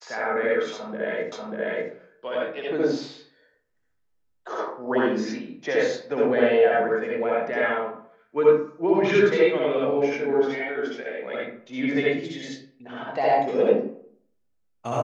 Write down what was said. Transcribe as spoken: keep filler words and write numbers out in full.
Saturday or Sunday, Sunday, but it was crazy, just the way everything went down. What, what was your take on the whole Shedeur Sanders thing? Like, do you think he's just not that good? Uh,